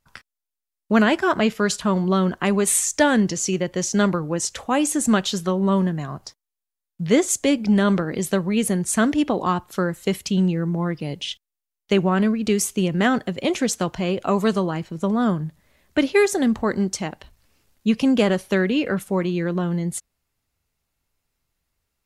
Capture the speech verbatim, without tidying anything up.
When I got my first home loan, I was stunned to see that this number was twice as much as the loan amount. This big number is the reason some people opt for a fifteen-year mortgage. They want to reduce the amount of interest they'll pay over the life of the loan. But here's an important tip. You can get a thirty or forty-year loan instead.